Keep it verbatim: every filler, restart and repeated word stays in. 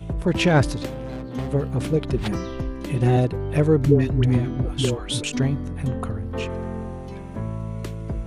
For chastity never afflicted him. It had ever been to him a source of strength and courage.